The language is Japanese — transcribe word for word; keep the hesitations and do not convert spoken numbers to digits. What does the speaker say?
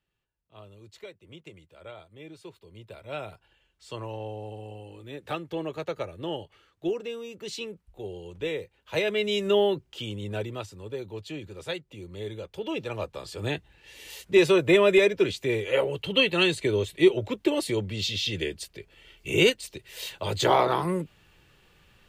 あの、打ち返って見てみたら、メールソフトを見たら、その、ね、担当の方からのゴールデンウィーク進行で早めに納期になりますのでご注意くださいっていうメールが届いてなかったんですよね。で、それ電話でやり取りして、え、届いてないんですけど、え、送ってますよ、ビーシーシー で、つって。えつって。あ、じゃあなん